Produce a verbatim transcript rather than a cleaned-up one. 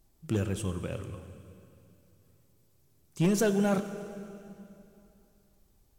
resolverlo. ¿Tienes alguna